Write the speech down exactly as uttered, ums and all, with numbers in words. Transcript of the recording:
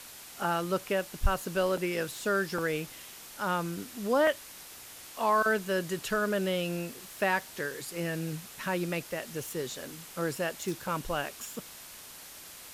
uh, look at the possibility of surgery. Um, what are the determining factors in how you make that decision, or is that too complex?